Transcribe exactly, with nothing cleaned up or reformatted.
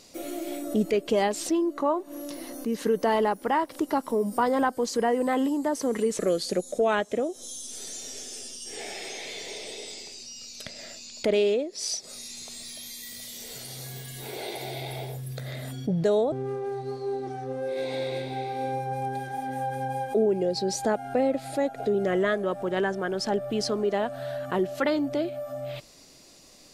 Y te quedas cinco. Disfruta de la práctica, acompaña la postura de una linda sonrisa. Rostro. Cuatro. Tres. Dos. Uno. Eso está perfecto. Inhalando, apoya las manos al piso, mira al frente.